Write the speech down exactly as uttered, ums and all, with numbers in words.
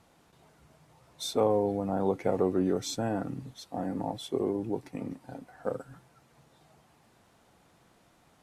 So when I look out over your sands, I am also looking at her.